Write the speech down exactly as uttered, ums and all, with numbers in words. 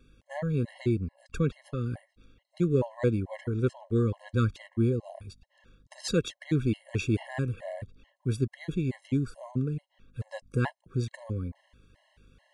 Marion Hayden, twenty-five. You already were her little world had not yet realized that such beauty as she had had was the beauty of youth only, and that that was going.